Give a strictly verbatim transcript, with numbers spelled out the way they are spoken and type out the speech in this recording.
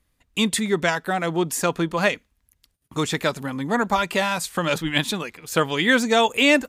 into your background, I would tell people, hey, go check out the Rambling Runner podcast from, as we mentioned, like several years ago. And